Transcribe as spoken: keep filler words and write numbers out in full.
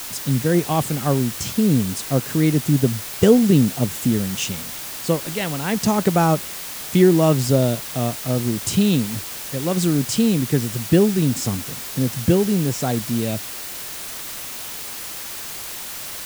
And very often our routines are created through the building of fear and shame. So again, when I talk about fear loves a, a, a routine, it loves a routine because it's building something. And it's building this idea